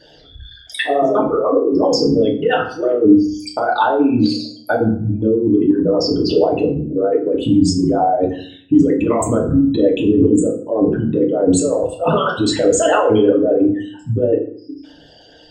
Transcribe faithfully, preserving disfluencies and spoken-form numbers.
Um, awesome. Like, yeah, um, I, I I know that your gossip is like him, right? Like, he's the guy, he's like, get off my poop deck, and then he's up on the poop deck by himself, uh-huh. just kind of scowling at everybody. But